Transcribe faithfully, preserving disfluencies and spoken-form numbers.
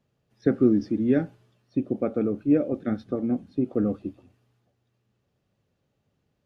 Se produciría psicopatología o trastorno psicológico.